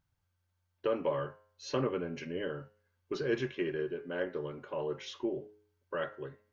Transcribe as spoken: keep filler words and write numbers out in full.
Dunbar, son of an engineer, was educated at Magdalen College School, Brackley.